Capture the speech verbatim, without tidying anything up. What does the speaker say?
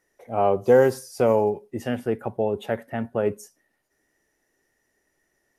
uh, there's so essentially a couple of check templates